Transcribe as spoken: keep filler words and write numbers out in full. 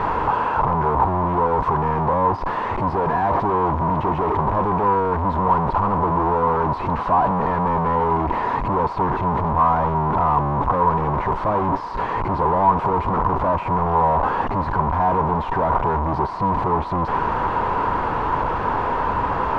under Julio Fernandez. He's an active B J J competitor. He's won a ton of awards. He fought in M M A. He has thirteen combined um, pro and amateur fights. He's a law enforcement professional. He's a combative instructor. He's a C four C.